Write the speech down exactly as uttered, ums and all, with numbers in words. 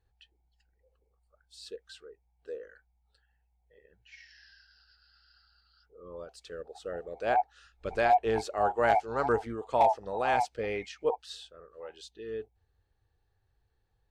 two, three, four, five, six right there. And oh, that's terrible. Sorry about that. But that is our graph. Remember, if you recall from the last page, whoops, I don't know what I just did.